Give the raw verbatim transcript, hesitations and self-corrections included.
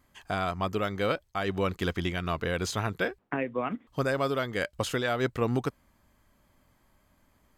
මදුරංගව අයිබෝන් කියලා පිළිගන්නවා අපේ වැඩසටහනට. අයිබෝන්. හොඳයි මදුරංග. ඕස්ට්‍රේලියාවේ ප්‍රමුඛ